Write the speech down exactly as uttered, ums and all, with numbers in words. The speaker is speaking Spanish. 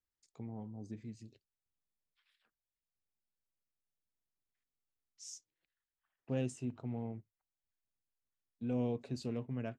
como más difícil. S- Pues sí, como lo que suelo comer